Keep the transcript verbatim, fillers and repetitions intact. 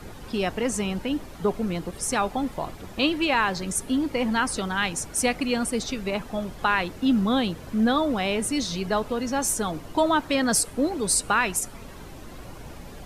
que apresentem documento oficial com foto. Em viagens internacionais, se a criança estiver com o pai e mãe, não é exigida autorização. Com apenas um dos pais,